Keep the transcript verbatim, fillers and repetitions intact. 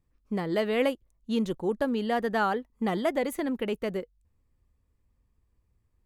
நல்ல வேளை, இன்று கூட்டம் இல்லாததால் நல்ல தரிசனம் கிடைத்தது